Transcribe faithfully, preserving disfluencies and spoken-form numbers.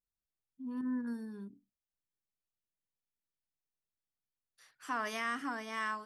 嗯，好呀，好呀，